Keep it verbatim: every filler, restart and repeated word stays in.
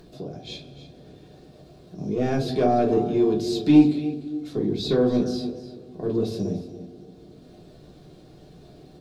flesh. And we ask, God, that you would speak, for your servants are listening.